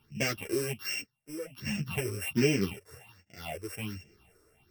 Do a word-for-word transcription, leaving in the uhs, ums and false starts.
But it's not house now. Uh, this one